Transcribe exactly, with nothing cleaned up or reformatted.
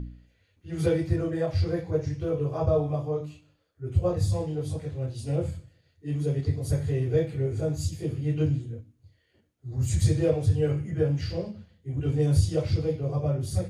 Puis vous avez été nommé archevêque coadjuteur de Rabat au Maroc le trois décembre mille neuf cent quatre-vingt-dix-neuf et vous avez été consacré évêque le vingt-six février deux mille. Vous succédez à Monseigneur Hubert Michon et vous devenez ainsi archevêque de Rabat le cinq